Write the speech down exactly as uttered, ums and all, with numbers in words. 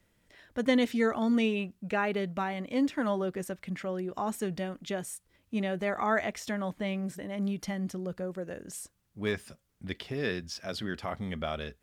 But then if you're only guided by an internal locus of control, you also don't just, you know, there are external things and, and you tend to look over those. With the kids, as we were talking about it,